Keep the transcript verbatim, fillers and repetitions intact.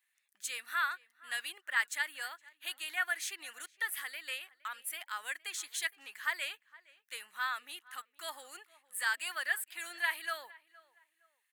जेव्हा नवीन प्राचार्य हे गेल्या वर्षी निवृत्त झालेले आमचे आवडते शिक्षक निघाले तेव्हा आम्ही थक्क होऊन जागेवरच खिळून राहिलो.